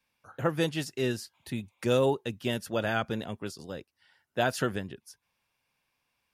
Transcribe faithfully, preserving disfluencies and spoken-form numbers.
Her vengeance is to go against what happened on Crystal's Lake. That's her vengeance.